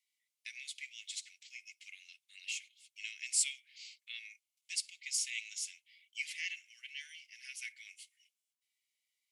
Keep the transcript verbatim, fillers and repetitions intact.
that most people have just completely put on the on the shelf, you know. And so um, this book is saying, listen, you've had an ordinary, and how's that going for you?